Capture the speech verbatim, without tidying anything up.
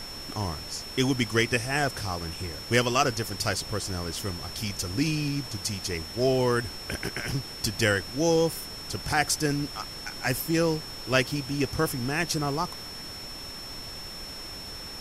arms. It would be great to have Colin here. We have a lot of different types of personalities, from Aqib Talib to T J Ward to Derek Wolfe to Paxton. I, I feel like he'd be a perfect match in our locker.